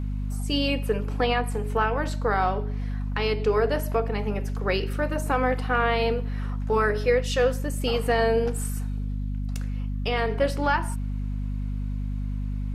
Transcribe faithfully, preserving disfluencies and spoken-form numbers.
seeds and plants and flowers grow. I adore this book and I think it's great for the summertime, or here it shows the seasons, and there's less